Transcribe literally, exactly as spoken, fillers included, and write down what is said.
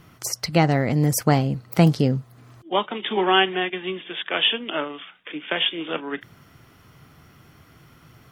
together in this way. Thank you. Welcome to Orion Magazine's discussion of Confessions of a